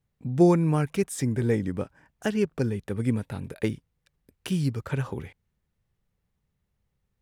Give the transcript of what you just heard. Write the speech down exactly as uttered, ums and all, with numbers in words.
Bond ꯃꯥꯔꯀꯦꯠꯁꯤꯡꯗ ꯂꯩꯔꯤꯕ ꯑꯔꯦꯞꯄ ꯂꯩꯇꯕꯒꯤ ꯃꯇꯥꯡꯗ ꯑꯩ ꯀꯤꯕ ꯈꯔ ꯍꯧꯔꯦ꯫